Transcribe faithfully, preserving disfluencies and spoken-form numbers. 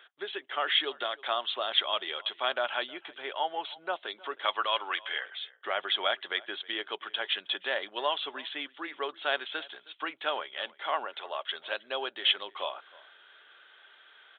Visit carshield dot com slash audio to find out how you can pay almost nothing for covered auto repairs. Drivers who activate this vehicle protection today will also receive free roadside assistance, free towing, and car rental options at no additional cost.